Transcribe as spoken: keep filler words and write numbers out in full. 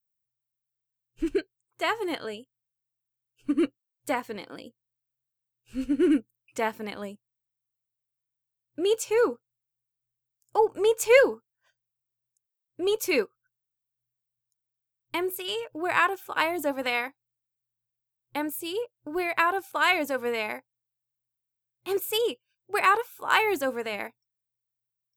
Definitely. Definitely. Definitely. Me too. Oh, me too. Me too. M C, we're out of flyers over there. M C, we're out of flyers over there. M C, we're out of flyers over there.